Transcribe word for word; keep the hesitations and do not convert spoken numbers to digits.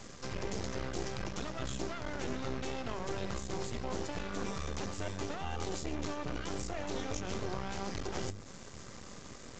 I love a sugar in London or in some seaport town. I'd set the little scenes on and I'd sail the ocean around.